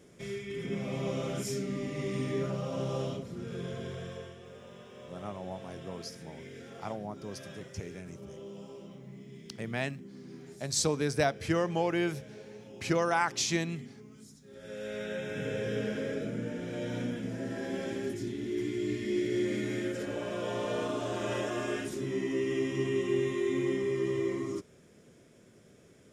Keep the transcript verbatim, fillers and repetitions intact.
But I don't want my those to moan. I don't want those to dictate anything. Amen? And so there's that pure motive, pure action.